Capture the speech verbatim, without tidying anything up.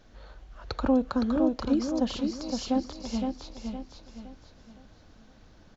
открой канал триста шестьдесят пять